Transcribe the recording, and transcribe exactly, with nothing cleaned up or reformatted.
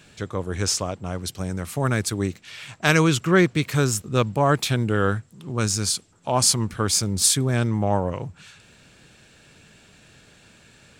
took over his slot, and I was playing there four nights a week. And it was great because the bartender was this awesome person, Sue Ann Morrow.